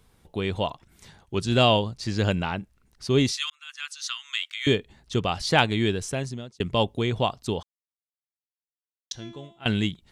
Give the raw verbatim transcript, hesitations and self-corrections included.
规划。我知道其实很难，所以希望大家至少每个月就把下个月的三十秒简报规划做好。成功案例